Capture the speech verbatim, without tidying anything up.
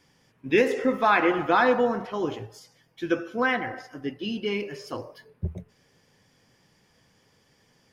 This provided valuable intelligence to the planners of the D-Day assault.